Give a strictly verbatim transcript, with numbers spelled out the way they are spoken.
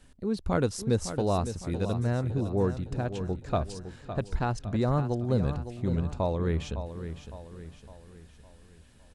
It was part of Smith's philosophy that a man who wore detachable cuffs had passed beyond the limit of human toleration.